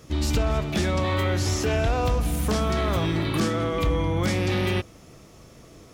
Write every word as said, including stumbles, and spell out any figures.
Stop yourself from growing.